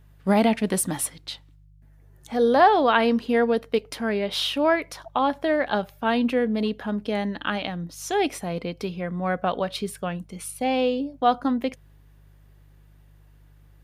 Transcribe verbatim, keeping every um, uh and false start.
right after this message. Hello, I am here with Victoria Short, author of Find Your Mini Pumpkin. I am so excited to hear more about what she's going to say. Welcome, Victoria.